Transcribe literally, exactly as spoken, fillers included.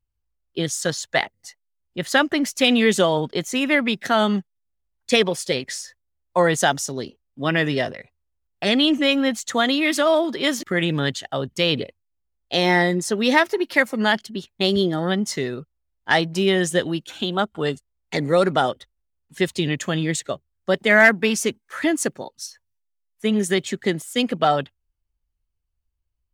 is suspect. If something's ten years old, it's either become table stakes or it's obsolete, one or the other. Anything that's twenty years old is pretty much outdated. And so we have to be careful not to be hanging on to ideas that we came up with and wrote about fifteen or twenty years ago. But there are basic principles, things that you can think about